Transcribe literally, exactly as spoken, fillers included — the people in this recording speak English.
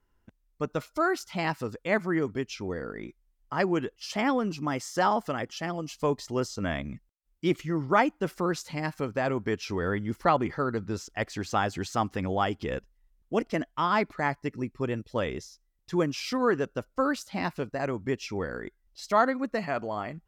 But the first half of every obituary, I would challenge myself and I challenge folks listening. If you write the first half of that obituary, you've probably heard of this exercise or something like it. What can I practically put in place to ensure that the first half of that obituary, starting with the headline,